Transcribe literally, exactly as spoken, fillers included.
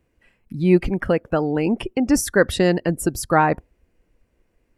You can click the link in description and subscribe